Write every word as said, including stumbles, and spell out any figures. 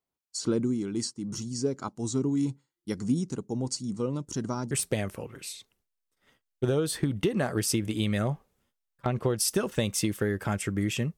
Sleduji listy břízek a pozoruji, jak vítr pomocí vln předvádí your spam folders. For those who did not receive the email, Concord still thanks you for your contribution